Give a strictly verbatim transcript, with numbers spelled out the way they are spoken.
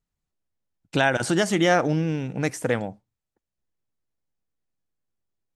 Claro, eso ya sería un, un extremo.